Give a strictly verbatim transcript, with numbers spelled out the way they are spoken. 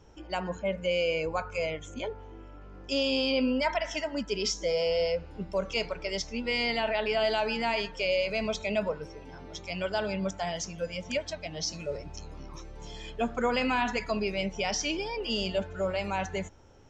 la mujer de Wakefield, y me ha parecido muy triste. ¿Por qué? Porque describe la realidad de la vida y que vemos que no evolucionamos, que nos da lo mismo estar en el siglo dieciocho que en el siglo veintiuno. Los problemas de convivencia siguen y los problemas de